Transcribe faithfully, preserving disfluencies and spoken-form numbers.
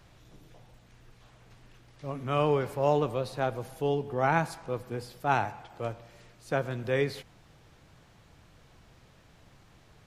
Don't know if all of us have a full grasp of this fact, but seven days